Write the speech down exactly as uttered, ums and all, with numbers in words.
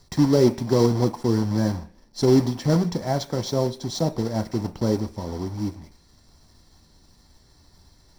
too late to go and look for him then, so we determined to ask ourselves to supper after the play the following evening.